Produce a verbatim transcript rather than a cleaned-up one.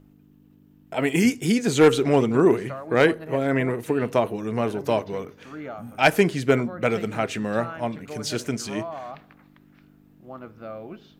I mean, he, he deserves it more than Rui, right? Well, I mean, if we're going to talk about it, we might as well talk about it. I think he's been better than Hachimura on consistency. One of those.